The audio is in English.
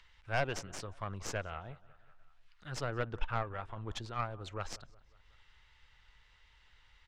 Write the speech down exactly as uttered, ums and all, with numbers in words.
"That isn't so funny," said I, as I read the paragraph on which his eye was resting.